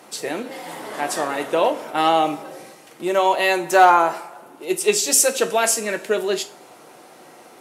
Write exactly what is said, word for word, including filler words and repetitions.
Tim. That's all right, though. Um, you know, and uh, it's it's just such a blessing and a privilege